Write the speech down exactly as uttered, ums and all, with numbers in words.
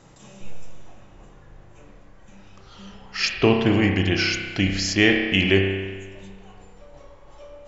Что ты выберешь, ты все или...